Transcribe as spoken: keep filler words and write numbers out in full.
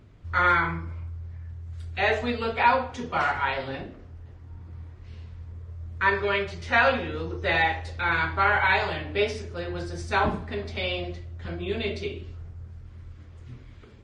Um, as we look out to Bar Island, I'm going to tell you that uh, Bar Island basically was a self-contained community.